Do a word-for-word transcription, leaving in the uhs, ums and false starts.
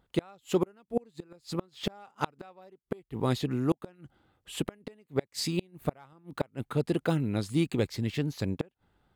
کیٛاہ سُبرنا پوٗر ضلعس مَنٛز چھا ارداہ وُہُر پیٚٹھۍ وٲنٛسہِ لوکَن سٕپُٹنِک ویکسیٖن فراہم کرنہٕ خٲطرٕ کانٛہہ نزدیٖک ویکسِنیشن سینٹر؟